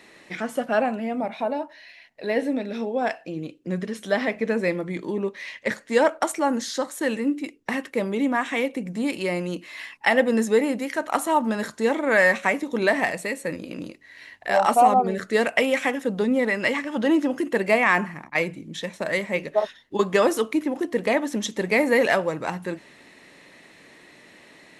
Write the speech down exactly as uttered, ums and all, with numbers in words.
حاسة فعلا ان هي مرحلة لازم اللي هو يعني ندرس لها كده زي ما بيقولوا اختيار اصلا الشخص اللي انت هتكملي معاه حياتك دي. يعني انا بالنسبة لي دي كانت اصعب من اختيار حياتي كلها اساسا يعني. هو اصعب من فعلا اختيار اي حاجة في الدنيا، لان اي حاجة في الدنيا انت ممكن ترجعي عنها عادي، مش هيحصل اي حاجة. بالظبط. والجواز اوكي انت ممكن ترجعي، بس مش هترجعي زي الاول بقى،